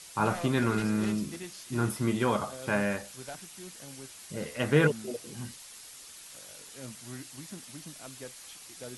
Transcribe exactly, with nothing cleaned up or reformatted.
alla fine Eh, it is it is it non, is non si migliora. um, Cioè, with attitude and with è, è vero um, che uh, uh, re- recent recent updates that